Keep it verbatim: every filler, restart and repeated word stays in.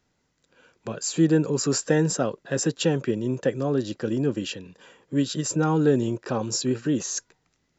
but Sweden also stands out as a champion in technological innovation which it's now learning comes with risks